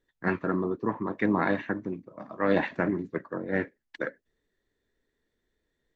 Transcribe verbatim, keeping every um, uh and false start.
يعني انت لما بتروح مكان مع اي حد انت رايح تعمل ذكريات،